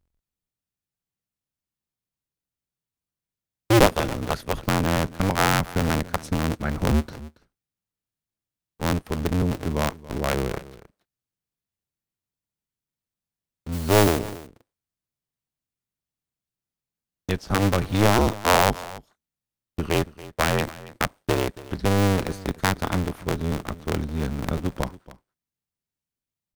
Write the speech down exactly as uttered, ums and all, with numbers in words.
Und das wird meine Kamera für meine Katzen und meinen Hund und Verbindung über Wired. So. Jetzt haben wir hier auch Gerät bei Update, beziehungsweise ist die Karte an, bevor sie aktualisieren. Ja, super.